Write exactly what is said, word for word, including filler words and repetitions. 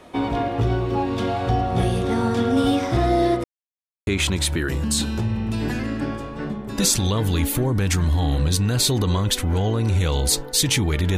Experience. This lovely four-bedroom home is nestled amongst rolling hills situated in